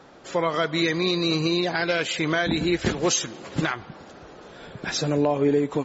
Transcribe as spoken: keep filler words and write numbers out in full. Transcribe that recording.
فرغ بيمينه على شماله في الغسل. نعم. أحسن الله إليكم.